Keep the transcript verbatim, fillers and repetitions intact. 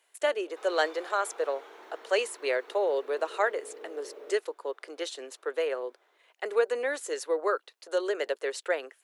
Studied at the London hospital, a place we are told where the hardest and most difficult conditions prevailed, and where the nurses were worked to the limit of their strength.